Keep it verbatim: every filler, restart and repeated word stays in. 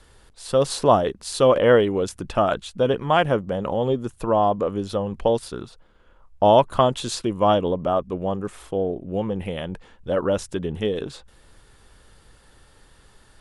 So slight, so airy was the touch, that it might have been only the throb of his own pulses, all consciously vital about the wonderful woman hand that rested in his.